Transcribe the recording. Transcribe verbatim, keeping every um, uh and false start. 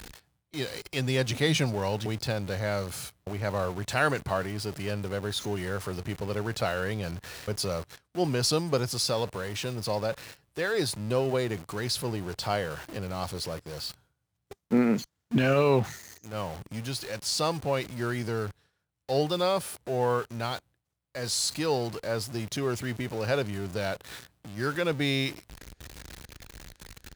in the education world, we tend to have, we have our retirement parties at the end of every school year for the people that are retiring. And it's a, we'll miss them, but it's a celebration. It's all that. There is no way to gracefully retire in an office like this. Mm. No, no. You just, at some point, you're either old enough or not as skilled as the two or three people ahead of you that you're going to be